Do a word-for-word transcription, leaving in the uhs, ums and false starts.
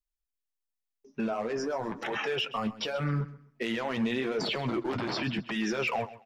La réserve protège un kham ayant une élévation de au-dessus du paysage environnant.